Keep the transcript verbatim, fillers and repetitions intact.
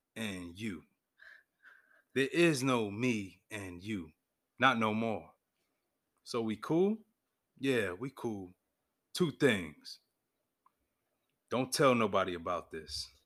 and you. There is no me and you. Not no more. So we cool? Yeah, we cool. Two things. Don't tell nobody about this.